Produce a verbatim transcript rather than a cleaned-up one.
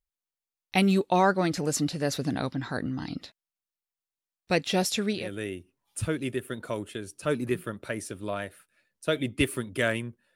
And you are going to listen to this with an open heart and mind. But just to reiterate, yeah, totally different cultures, totally different pace of life, totally different game.